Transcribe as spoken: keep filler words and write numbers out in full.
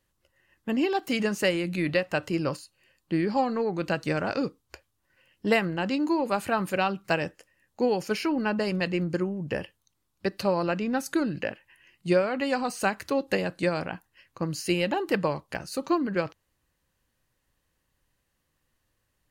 Men hela tiden säger Gud detta till oss. Du har något att göra upp. Lämna din gåva framför altaret. Gå och försona dig med din broder. Betala dina skulder. Gör det jag har sagt åt dig att göra. Kom sedan tillbaka så kommer du att